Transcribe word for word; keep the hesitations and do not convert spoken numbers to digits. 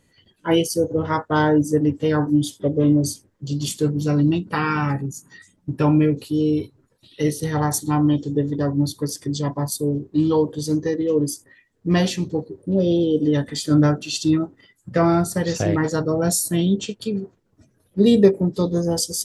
Aí esse outro rapaz, ele tem alguns problemas de distúrbios alimentares, então meio que esse relacionamento, devido a algumas coisas que ele já passou em outros anteriores, mexe um pouco com ele, a questão da autoestima. Então é uma série assim, mais Certo. adolescente que lida com todas essas